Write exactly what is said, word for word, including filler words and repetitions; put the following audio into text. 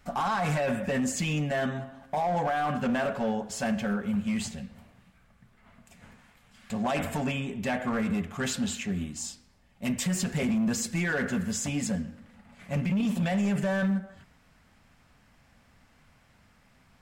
I have been seeing them all around the medical center in Houston. Delightfully decorated Christmas trees, anticipating the spirit of the season. And beneath many of them,